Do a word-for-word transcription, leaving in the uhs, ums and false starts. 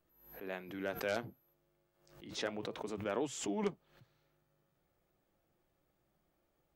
lendülete. Így sem mutatkozott be rosszul.